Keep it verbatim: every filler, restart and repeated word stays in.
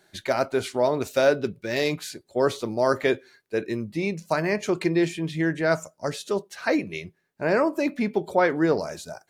got this wrong. The Fed, the banks, of course, the market, that indeed financial conditions here, Jeff, are still tightening. And I don't think people quite realize that.